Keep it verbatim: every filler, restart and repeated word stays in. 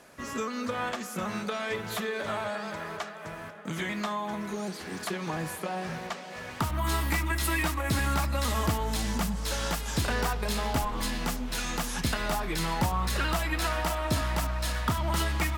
Să-mi dai, să-mi dai ce ai, vino încoace, ce mai stai. I'm gonna give it to you, baby, like a loan, like a no one, like a no one, like a no one. I wanna give